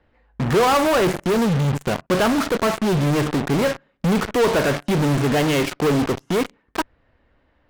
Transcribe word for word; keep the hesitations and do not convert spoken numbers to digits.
Головой о стену биться, потому что последние несколько лет никто так активно не загоняет школьников в сеть,